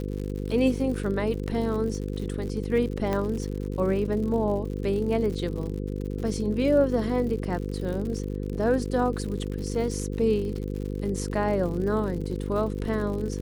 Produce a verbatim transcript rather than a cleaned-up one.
anything from eight pounds to twenty-three pounds or even more being eligible. But in view of the handicap terms, those dogs which possess speed and scale nine to twelve pounds